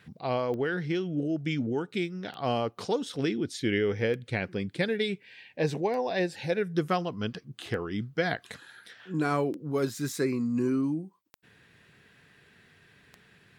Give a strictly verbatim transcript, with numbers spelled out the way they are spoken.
uh, where he will be working uh, closely with studio head Kathleen Kennedy, as well as head of development Carrie Beck. Now, was this a new